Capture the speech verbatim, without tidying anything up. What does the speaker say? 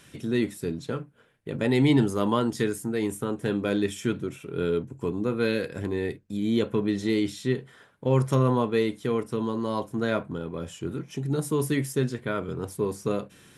şekilde yükseleceğim. Ya ben eminim zaman içerisinde insan tembelleşiyordur e, bu konuda ve hani iyi yapabileceği işi ortalama belki ortalamanın altında yapmaya başlıyordur. Çünkü nasıl olsa yükselecek abi. Nasıl olsa